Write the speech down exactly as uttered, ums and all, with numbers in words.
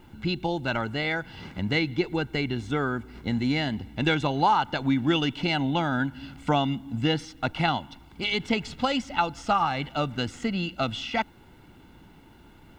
people that are there, and they get what they deserve in the end. And there's a lot that we really can learn from this account. It takes place outside of the city of Shechem.